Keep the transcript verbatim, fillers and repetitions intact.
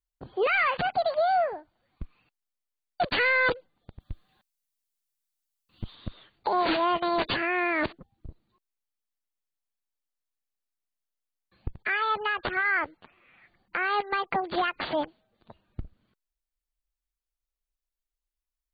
No, I'm talking to you. Hey, Tom. Is your name Tom? I am not Tom. I'm Michael Jackson.